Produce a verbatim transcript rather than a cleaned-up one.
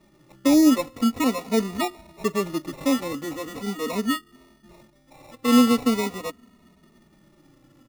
Et leur culture leur religion se pose des questions des origines de la vie. Et nous essayons de